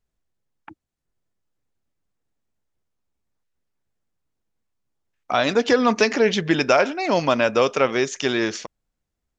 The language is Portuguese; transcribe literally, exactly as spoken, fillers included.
Ainda que ele não tenha credibilidade nenhuma, né? Da outra vez que ele